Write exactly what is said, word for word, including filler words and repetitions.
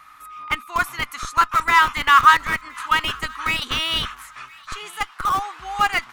and forcing it to schlep around in one hundred twenty degree heat. She's a cold water